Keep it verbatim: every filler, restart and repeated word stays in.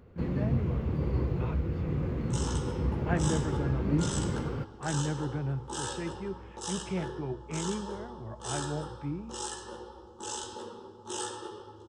I'm never going to leave you. I'm never going to forsake you. You can't go anywhere where I won't be.